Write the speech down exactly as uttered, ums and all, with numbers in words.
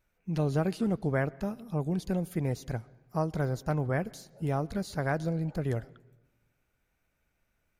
Dels arcs d'una coberta, alguns tenen finestra, altres estan oberts i altres cegats en l'interior.